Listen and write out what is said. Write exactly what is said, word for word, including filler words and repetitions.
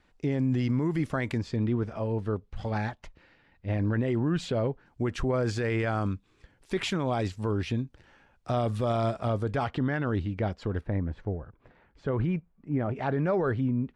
In the movie Frank and Cindy with Oliver Platt and Rene Russo, which was a um, fictionalized version of uh, of a documentary he got sort of famous for. So he, you know, out of nowhere, he